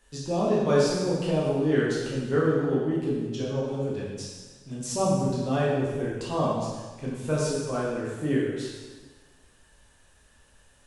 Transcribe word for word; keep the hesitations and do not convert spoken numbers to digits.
Daunted by single cavaliers can very little weaken the general evidence, and some who deny it with their tongues confess it by their fears.